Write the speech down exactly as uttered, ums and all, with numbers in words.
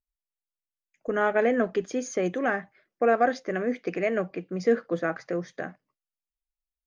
Kuna aga lennukid sisse ei tule, pole varsti enam ühtegi lennukit, mis õhku saaks tõusta.